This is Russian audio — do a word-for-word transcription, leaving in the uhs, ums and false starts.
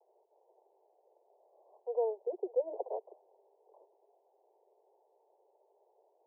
День десять, день напротив.